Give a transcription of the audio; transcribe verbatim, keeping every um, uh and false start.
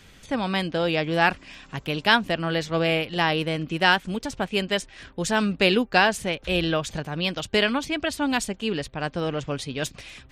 este momento y ayudar a que el cáncer no les robe la identidad, muchas pacientes usan pelucas en los tratamientos, pero no siempre son asequibles para todos los bolsillos.